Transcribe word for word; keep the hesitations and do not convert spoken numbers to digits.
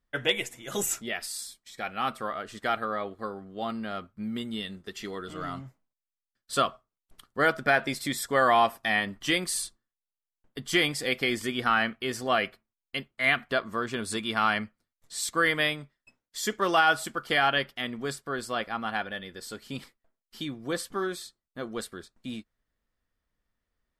Her biggest heals. Yes, she's got an entourage. She's got her uh, her one uh, minion that she orders mm. around. So, right off the bat, these two square off, and Jinx, Jinx, aka Ziggyheim, is like an amped up version of Ziggyheim, screaming, super loud, super chaotic, and Whisper is like, I'm not having any of this. So he he whispers, no whispers, he